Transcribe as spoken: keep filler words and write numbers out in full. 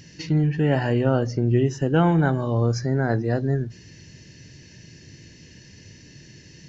بشینیم توی حیاط اینجوری صدامون هم آقا حسین رو اذیت نمی‌کنه.